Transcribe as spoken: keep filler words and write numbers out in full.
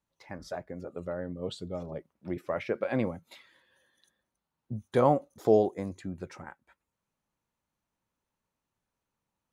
ten seconds at the very most. I gotta like refresh it. But anyway, don't fall into the trap.